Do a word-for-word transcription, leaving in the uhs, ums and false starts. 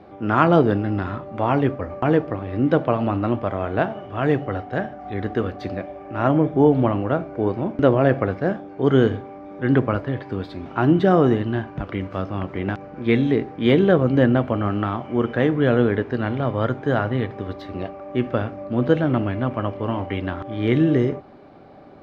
நாலாவது என்னென்னா வாழைப்பழம். வாழைப்பழம் எந்த பழமாக இருந்தாலும் பரவாயில்ல, வாழைப்பழத்தை எடுத்து வச்சுங்க. நார்மல் பூவ பழம் கூட போதும். இந்த வாழைப்பழத்தை ஒரு ரெண்டு பழத்தை எடுத்து வச்சுங்க. அஞ்சாவது என்ன அப்படின்னு பார்த்தோம் அப்படின்னா எள்ளு. எள்ளை வந்து என்ன பண்ணோம்னா ஒரு கைப்பிடி அளவு எடுத்து நல்லா வறுத்து அதை எடுத்து வச்சுங்க. இப்போ முதல்ல நம்ம என்ன பண்ண போகிறோம் அப்படின்னா எள்ளு,